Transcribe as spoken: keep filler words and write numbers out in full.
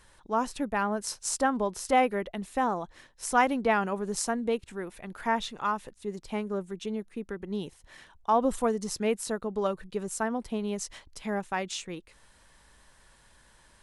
lost her balance, stumbled, staggered, and fell, sliding down over the sun-baked roof and crashing off it through the tangle of Virginia creeper beneath, all before the dismayed circle below could give a simultaneous, terrified shriek.